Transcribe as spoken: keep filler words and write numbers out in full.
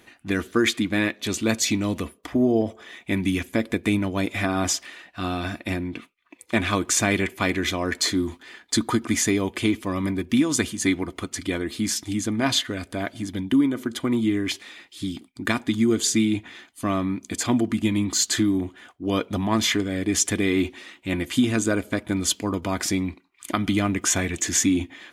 Their first event just lets you know the pool and the effect that Dana White has, uh, and and how excited fighters are to to quickly say okay for him, and the deals that he's able to put together. He's he's a master at that. He's been doing it for twenty years. He got the U F C from its humble beginnings to what the monster that it is today. And if he has that effect in the sport of boxing, I'm beyond excited to see